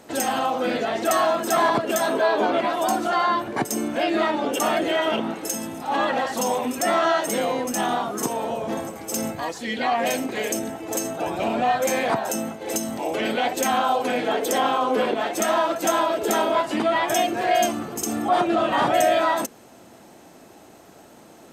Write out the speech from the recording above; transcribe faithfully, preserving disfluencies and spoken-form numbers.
Ya回来，ya ya ya me voy a posar en la montaña a la sombra de una flor. Así la gente cuando la vea, oh vela chao, vela chao, vela chao, chao, chao. Así la gente cuando la vea.